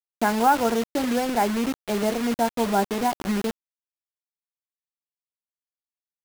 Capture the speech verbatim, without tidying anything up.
Txangoa gorritzen duen gailurik ederrenetako batera nire